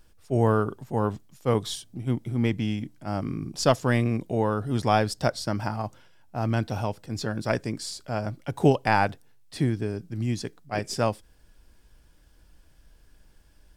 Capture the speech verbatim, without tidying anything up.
for for folks who, who may be um, suffering or whose lives touch somehow uh, mental health concerns, I think uh, a cool add to the, the music by itself.